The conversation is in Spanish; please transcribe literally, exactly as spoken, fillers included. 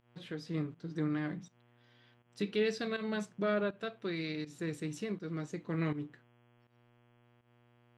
ochocientos de una vez. Si quieres una más barata, pues de seiscientos, más económica.